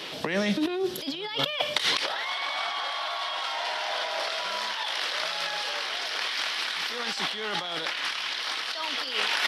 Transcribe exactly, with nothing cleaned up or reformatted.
Really? Mm-hmm. Did you like it? I feel insecure about it. Don't be.